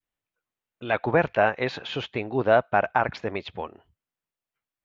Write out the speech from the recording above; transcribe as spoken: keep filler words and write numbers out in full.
La coberta és sostinguda per arcs de mig punt.